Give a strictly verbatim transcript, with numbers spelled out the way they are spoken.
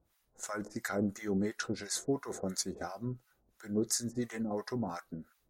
Falls Sie kein biometrisches Foto von sich haben, benutzen Sie den Automaten.